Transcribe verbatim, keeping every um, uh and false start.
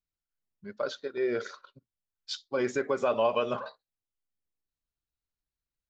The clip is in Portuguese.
Me faz querer conhecer coisa nova, não.